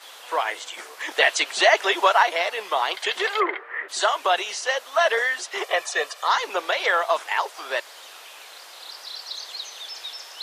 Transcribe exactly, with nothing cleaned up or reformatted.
Surprised you. That's exactly what I had in mind to do. Somebody said letters, and since I'm the mayor of Alphabet